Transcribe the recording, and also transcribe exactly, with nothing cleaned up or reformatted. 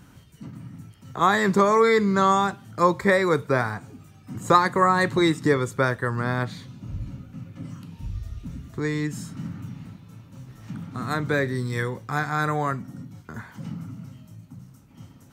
I am totally not okay with that. Sakurai, please give us back our mash. Please. I'm begging you. I, I don't want...